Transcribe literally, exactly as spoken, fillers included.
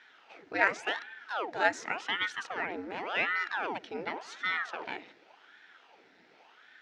We ask that you bless our service this morning. May we in the kingdom's sphere someday.